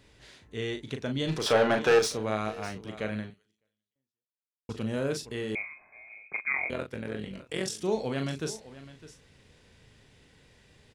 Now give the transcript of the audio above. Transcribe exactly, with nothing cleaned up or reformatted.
eh, y que también, pues obviamente esto va a implicar en el oportunidades eh, para tener el niño. Esto, obviamente, es